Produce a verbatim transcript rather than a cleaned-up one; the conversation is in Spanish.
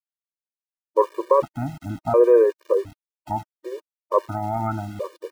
por su parte, el padre de Choi. ¿Sí? Aprobaba la ley.